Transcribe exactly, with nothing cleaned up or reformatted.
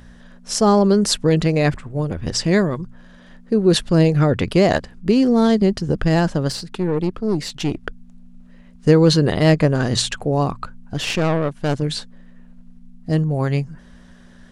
Solomon, sprinting after one of his harem, who was playing hard to get, beelined into the path of a security police jeep. There was an agonized squawk, a shower of feathers, and mourning.